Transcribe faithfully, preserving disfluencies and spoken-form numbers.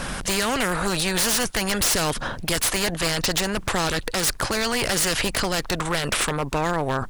The owner who uses the thing himself gets the advantage in the product as clearly as if he collected rent from a borrower.